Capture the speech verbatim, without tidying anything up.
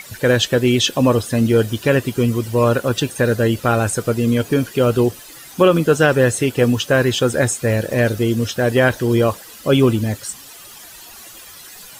A kereskedés, a Marosszentgyörgyi Keleti Könyvudvar, a Csíkszeredai Pálász Akadémia könyvkiadó, valamint az Ábel Székely Mustár és az Eszter er vé mustár gyártója, a Jolimex.